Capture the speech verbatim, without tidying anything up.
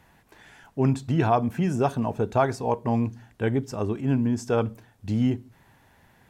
Und die haben viele Sachen auf der Tagesordnung. Da gibt es also Innenminister, die